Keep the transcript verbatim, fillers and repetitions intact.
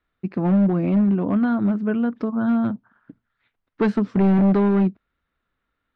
Y que va un buen, luego nada más verla toda, pues sufriendo y